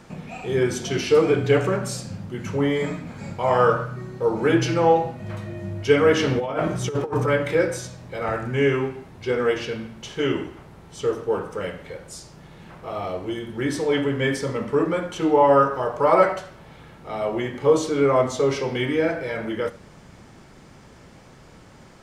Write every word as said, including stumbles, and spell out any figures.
is to show the difference between our original Generation one surfboard frame kits and our new Generation two surfboard frame kits. Uh, we recently we made some improvement to our, our product. Uh, we posted it on social media and we got